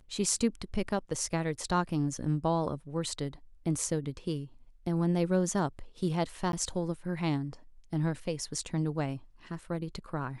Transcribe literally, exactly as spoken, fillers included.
She stooped to pick up the scattered stockings and ball of worsted, and so did he. And when they rose up, he had fast hold of her hand, and her face was turned away, half ready to cry.